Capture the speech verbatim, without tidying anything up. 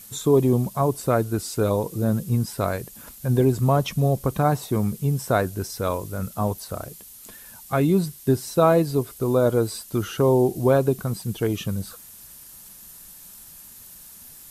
sodium outside the cell than inside, and there is much more potassium inside the cell than outside. I used the size of the letters to show where the concentration is